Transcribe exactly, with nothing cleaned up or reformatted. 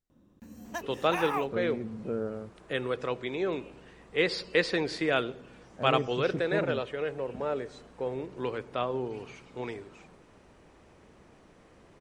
Total del bloqueo, en nuestra opinión, es esencial para poder tener relaciones normales con los Estados Unidos.